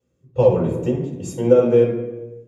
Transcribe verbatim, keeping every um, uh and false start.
Powerlifting isminden de